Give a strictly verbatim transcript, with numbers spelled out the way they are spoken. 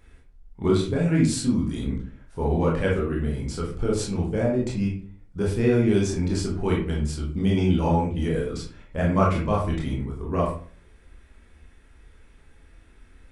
was very soothing for whatever remains of personal vanity, the failures and disappointments of many long years, and much buffeting with a rough